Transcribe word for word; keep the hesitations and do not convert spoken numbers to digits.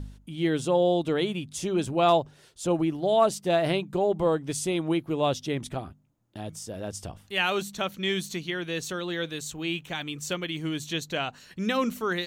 years old, or eighty-two as well. So we lost uh, Hank Goldberg the same week we lost James Caan. That's uh, that's tough. Yeah, it was tough news to hear this earlier this week. I mean, somebody who is just uh, known for